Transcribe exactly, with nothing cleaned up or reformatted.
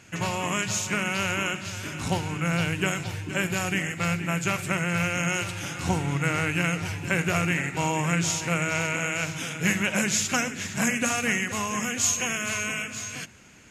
خونه پدری من نجفت، خونه پدری ما عشقه، این عشق حیدری ما عشقه.